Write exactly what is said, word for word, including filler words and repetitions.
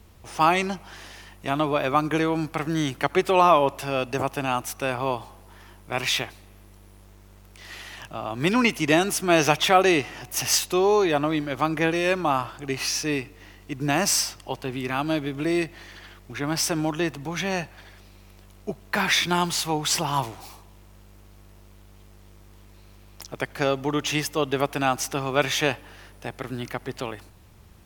Fajn, Janovo evangelium, první kapitola od devatenáctého verše. Minulý týden jsme začali cestu Janovým evangeliem a když si i dnes otevíráme Bibli, můžeme se modlit: Bože, ukaž nám svou slávu. A tak budu číst od devatenáctého verše té první kapitoly.